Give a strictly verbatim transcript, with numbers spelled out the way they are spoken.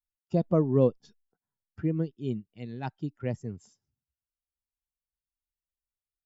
Keppel Road, Premier Inn and Lucky Crescents.